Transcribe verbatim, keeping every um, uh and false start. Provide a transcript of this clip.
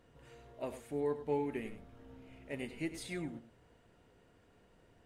of foreboding, and it hits you